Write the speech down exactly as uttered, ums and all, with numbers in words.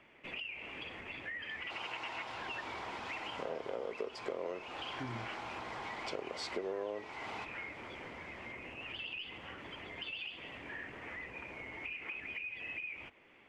Alright, now that that's going, mm-hmm. turn my skimmer on.